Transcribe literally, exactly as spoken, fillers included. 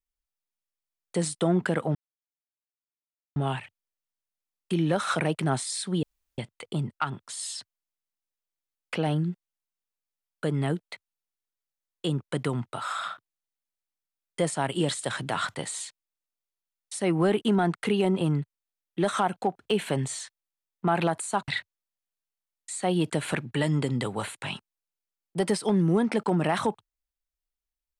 Dis donker om, maar die lug ruik na sweet en angs. Klein, benoud en bedompig. Dis haar eerste gedagtes. Sy hoor iemand kreun en lig haar kop effens, maar laat sak. Sy het 'n verblindende hoofpyn. Dit is onmoontlik om regop